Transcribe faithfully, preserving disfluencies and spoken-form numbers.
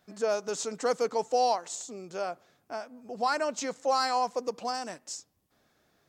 uh, the centrifugal force. And uh, uh, why don't you fly off of the planet?